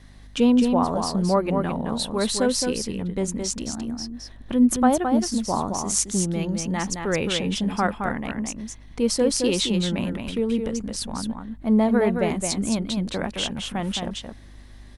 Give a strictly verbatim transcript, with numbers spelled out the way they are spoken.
James, James Wallace, Wallace and Morgan, Morgan Knowles were associated in business dealings, but in spite of Missus Wallace's schemings and aspirations and heartburnings, the association remained a purely business one and never advanced an inch in the direction of friendship.